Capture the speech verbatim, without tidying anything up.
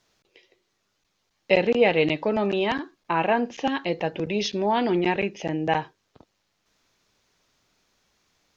Herriaren ekonomia arrantza eta turismoan oinarritzen da.